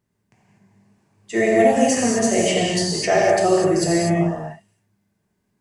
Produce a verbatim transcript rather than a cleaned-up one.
During one of these conversations, the driver told of his own fire.